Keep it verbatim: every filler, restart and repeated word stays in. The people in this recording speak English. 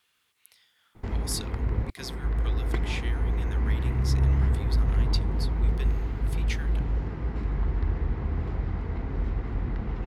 Also, because of your prolific sharing in the ratings and reviews on iTunes, we've been featured